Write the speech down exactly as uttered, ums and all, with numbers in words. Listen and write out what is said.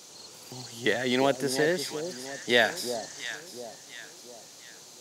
Oh, yeah, you know what this is? Yes.